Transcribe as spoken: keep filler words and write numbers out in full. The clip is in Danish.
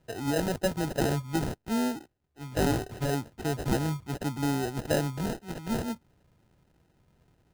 Hjemme fast med eller hvis du hvad havde